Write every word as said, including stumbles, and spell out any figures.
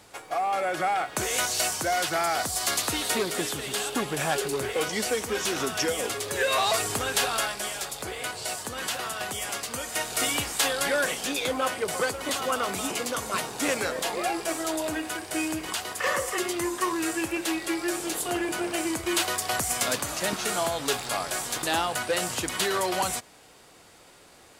Oh, that's hot. Bitch. That's hot. I feel like this was a stupid hack word. Oh, do you think this is a joke? You're heating up your breakfast when I'm heating up my dinner. I never wanted to be. Can you believe it? Can you do this decided for anything? Attention all libtards. Now Ben Shapiro wants